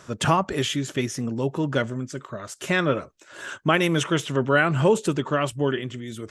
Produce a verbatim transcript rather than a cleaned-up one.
the top issues facing local governments across Canada. My name is Christopher Brown, host of the Cross Border Interviews with